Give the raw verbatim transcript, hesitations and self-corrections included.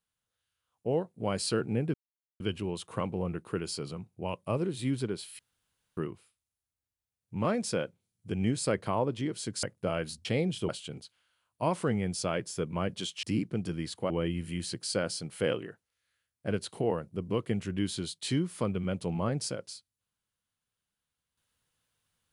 Or why certain individuals crumble under criticism while others use it as proof. Mindset, the new psychology of success, dives change the questions, offering insights that might just deep into these questions, the way you view success and failure. At its core, the book introduces two fundamental mindsets.